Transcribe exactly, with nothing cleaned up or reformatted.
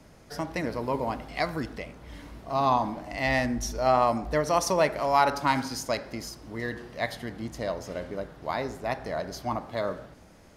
something. There's a logo on everything. Um, and um, there was also like a lot of times just like these weird extra details that I'd be like, why is that there? I just want a pair of